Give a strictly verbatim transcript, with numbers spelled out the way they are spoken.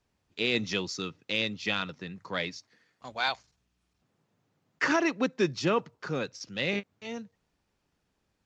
and Joseph and Jonathan Christ. Oh, wow. Cut it with the jump cuts, man.